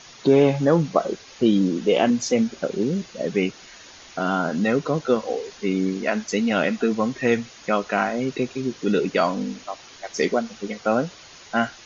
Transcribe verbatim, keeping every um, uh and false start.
Ok, nếu vậy thì để anh xem thử, tại vì ờ, nếu có cơ hội thì anh sẽ nhờ em tư vấn thêm cho cái cái cái lựa chọn học thạc sĩ của anh trong thời gian tới. Ha.